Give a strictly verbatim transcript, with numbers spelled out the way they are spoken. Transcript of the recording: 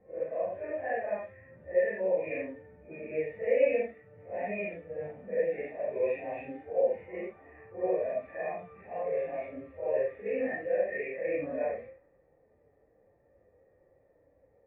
But also säga Bohiem ideestejä lähin president apdrošināšanas kā apdrošināšanas polises līmenis ir atkarīgs arī no dabas.